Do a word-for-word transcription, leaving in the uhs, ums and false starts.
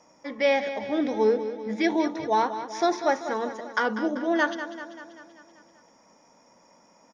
Albert Rondreux, zéro trois, cent soixante à Bourbon-l'Arche.